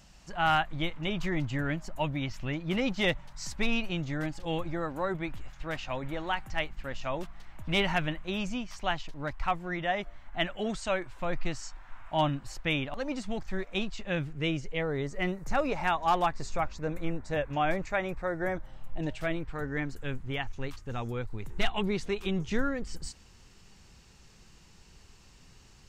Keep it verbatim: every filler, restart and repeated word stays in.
Uh, you need your endurance, obviously. You need your speed endurance or your aerobic threshold, your lactate threshold. You need to have an easy slash recovery day and also focus on speed. Let me just walk through each of these areas and tell you how I like to structure them into my own training program and the training programs of the athletes that I work with. Now, obviously, endurance